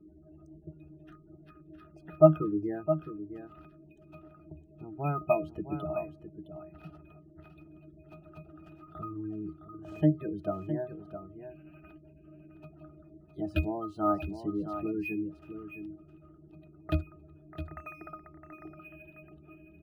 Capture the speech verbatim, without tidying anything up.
Bug over here, bug over here. Now whereabouts did we die? Did we die? Um, I think it was down here. It was down here. Yes, it was. I can see the explosion. Explosion.